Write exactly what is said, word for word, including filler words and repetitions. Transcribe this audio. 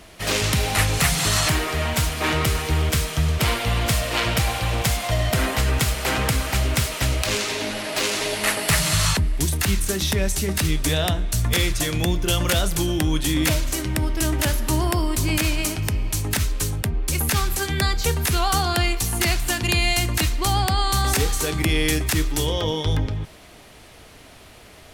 Пусть птица счастья тебя этим утром разбудит, этим утром разбудит, и солнце над Чепцой всех согреет теплом, всех согреет теплом.